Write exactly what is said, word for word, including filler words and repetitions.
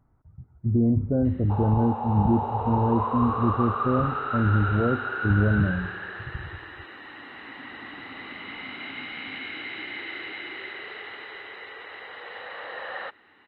The influence of the American Beat Generation literature on his work is well known.